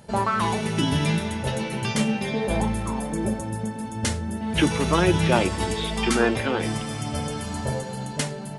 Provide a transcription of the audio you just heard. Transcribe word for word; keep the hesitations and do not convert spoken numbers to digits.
To provide guidance to mankind.